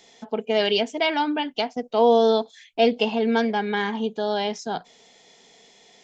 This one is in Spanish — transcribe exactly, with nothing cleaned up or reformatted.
porque debería ser el hombre el que hace todo, el que es el mandamás y todo eso.